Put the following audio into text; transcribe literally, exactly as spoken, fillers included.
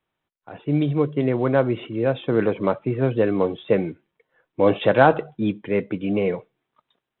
Asimismo tiene buena visibilidad sobre los macizos del Montseny, Montserrat y Prepirineo.